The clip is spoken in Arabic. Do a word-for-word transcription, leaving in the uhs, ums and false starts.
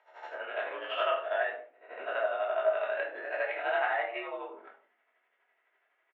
عادي.